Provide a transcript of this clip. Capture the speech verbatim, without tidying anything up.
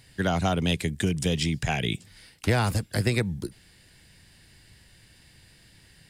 figured out how to make a good veggie patty. Yeah, that, I think it